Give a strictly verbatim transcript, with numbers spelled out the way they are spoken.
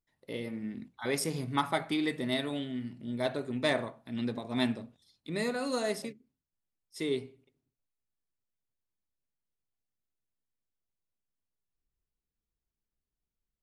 Eh, a veces es más factible tener un, un gato que un perro en un departamento. Y me dio la duda de decir, sí,